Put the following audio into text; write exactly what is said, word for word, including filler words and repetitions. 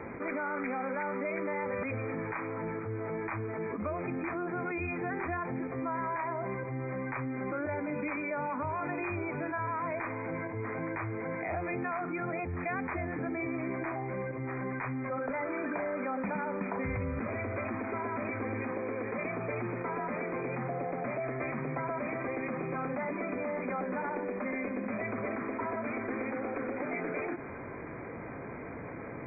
Sing on your lovely melody. We both give you the reason just to smile. So let me be your harmony tonight. Every note you hit catches me. So let me hear your love sing. So let me hear your love sing.